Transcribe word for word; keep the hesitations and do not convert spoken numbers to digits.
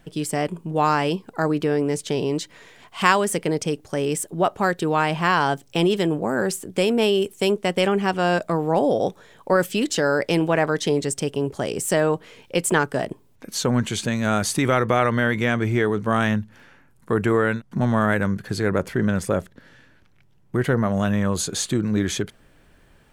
Like you said, why are we doing this change? How is it going to take place? What part do I have? And even worse, they may think that they don't have a, a role or a future in whatever change is taking place. So it's not good. That's so interesting. Uh, Steve Adubato, Mary Gamba here with Brian Brodeur. And one more item, because I got about three minutes left. We were talking about millennials, student leadership.